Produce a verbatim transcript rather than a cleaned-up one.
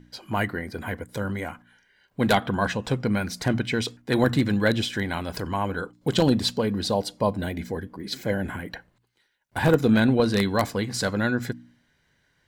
migraines, and hypothermia. When Doctor Marshall took the men's temperatures, they weren't even registering on the thermometer, which only displayed results above ninety-four degrees Fahrenheit. Ahead of the men was a roughly seven hundred fifty